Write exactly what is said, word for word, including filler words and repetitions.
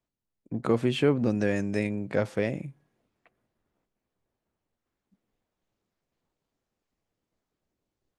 Un coffee shop donde venden café.